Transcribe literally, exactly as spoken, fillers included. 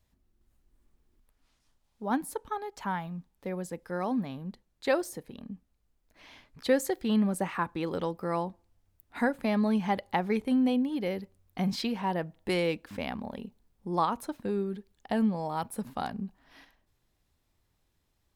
Once upon a time, there was a girl named Josephine. Josephine was a happy little girl. Her family had everything they needed, and she had a big family, lots of food, and lots of fun.